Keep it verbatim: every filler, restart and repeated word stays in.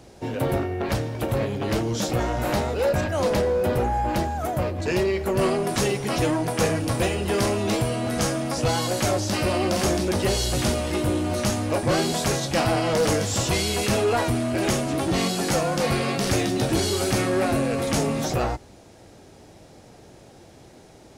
Radio slide, let's go. Take a run, take a jump, and bend your knees. Slide across the floor, majestic keys. Approach the sky with sheet of light. And you breathe it all in, and you do it right. It's gonna slide.